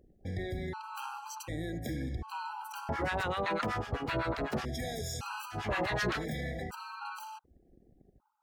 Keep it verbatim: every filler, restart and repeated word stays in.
into ground. Just